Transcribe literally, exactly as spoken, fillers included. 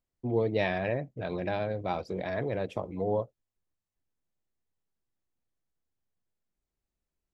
mua nhà đấy là người ta vào dự án người ta chọn mua.